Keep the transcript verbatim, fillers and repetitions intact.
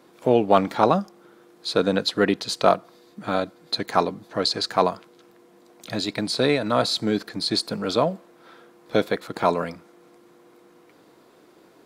all one color, so then it's ready to start uh, to color, process color. As you can see, a nice smooth consistent result, perfect for coloring.